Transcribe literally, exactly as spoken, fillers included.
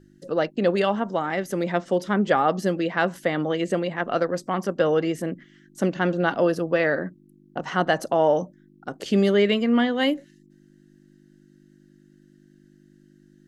like, you know, we all have lives and we have full-time jobs and we have families and we have other responsibilities. And sometimes I'm not always aware of how that's all accumulating in my life.